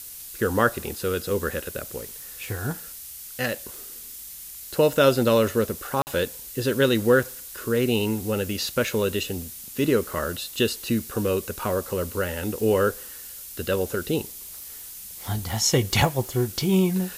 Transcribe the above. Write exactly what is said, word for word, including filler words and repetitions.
pure marketing, so it's overhead at that point. Sure. At twelve thousand dollars worth of profit, is it really worth creating one of these special edition video cards just to promote the PowerColor brand or the Devil thirteen? It does say Devil thirteen.